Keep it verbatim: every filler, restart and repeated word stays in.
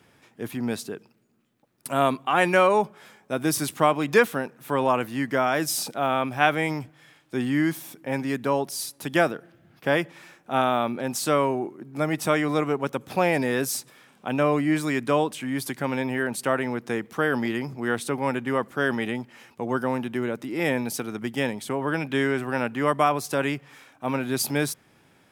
if you missed it. Um, I know that this is probably different for a lot of you guys, um, having the youth and the adults together, okay? Um, and so let me tell you a little bit what the plan is. I know usually adults are used to coming in here and starting with a prayer meeting. We are still going to do our prayer meeting, but we're going to do it at the end instead of the beginning. So what we're going to do is we're going to do our Bible study. I'm going to dismiss